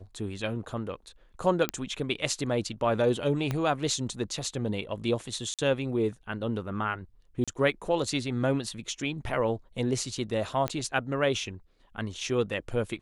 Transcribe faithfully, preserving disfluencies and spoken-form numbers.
to his own conduct, conduct which can be estimated by those only who have listened to the testimony of the officers serving with and under the man, whose great qualities in moments of extreme peril elicited their heartiest admiration and ensured their perfect